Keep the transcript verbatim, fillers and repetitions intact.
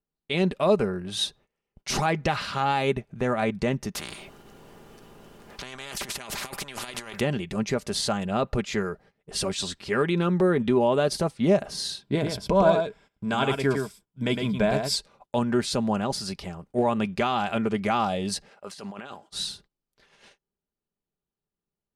and others tried to hide their identity. Now you may ask yourself, how can you hide your identity? Don't you have to sign up, put your social security number, and do all that stuff? Yes. Yes, yes but, but not, not if, if you're, you're making, making bets, bets under someone else's account or on the guy under the guise of someone else.